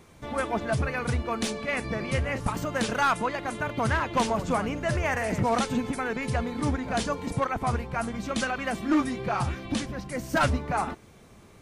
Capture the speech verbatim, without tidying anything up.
Juegos, la playa, el rinconquete, vienes, paso del rap, voy a cantar toná como Suanín de Mieres. Borrachos encima de Villa, mi rúbrica, junkies por la fábrica, mi visión de la vida es lúdica, tú dices que es sádica.